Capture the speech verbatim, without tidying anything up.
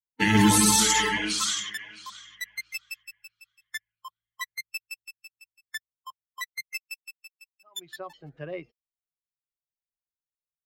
Tell me something today.